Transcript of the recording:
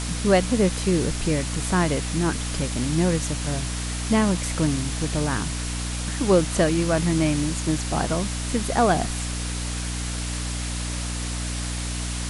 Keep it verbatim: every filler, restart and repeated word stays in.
who had hitherto appeared decided not to take any notice of her, now exclaimed with a laugh, "I will tell you what her name is, Miss Bydel. 'Tis L S